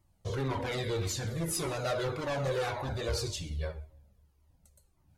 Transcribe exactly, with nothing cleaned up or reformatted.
Nel suo primo periodo di servizio la nave operò nelle acque della Sicilia.